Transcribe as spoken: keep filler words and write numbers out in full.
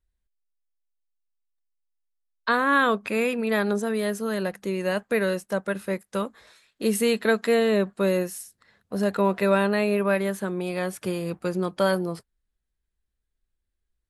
Ah, ok, mira, no sabía eso de la actividad, pero está perfecto. Y sí, creo que pues, o sea, como que van a ir varias amigas que pues no todas nos